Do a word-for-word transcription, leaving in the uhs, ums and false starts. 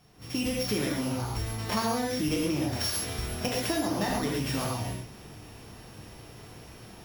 Heated steering wheel. Power heated mirrors. External memory control.